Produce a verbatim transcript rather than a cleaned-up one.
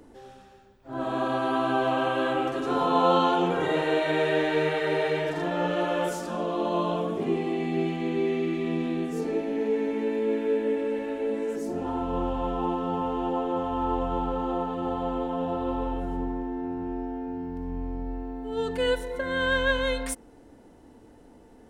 Give thanks.